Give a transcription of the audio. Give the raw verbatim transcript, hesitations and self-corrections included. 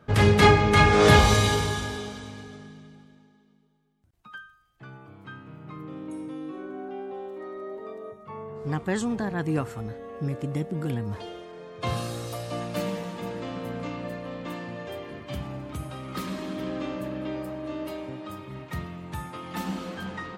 Να παίζουν τα ραδιόφωνα με την Τέπη Γκολεμά.